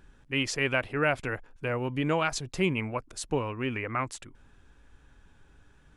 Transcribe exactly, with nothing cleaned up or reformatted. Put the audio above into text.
They say that hereafter there will be no ascertaining what the spoil really amounts to.